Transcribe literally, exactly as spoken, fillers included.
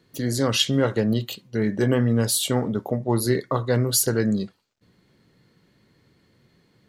Utilisé en chimie organique dans les dénominations de composés organoséléniés.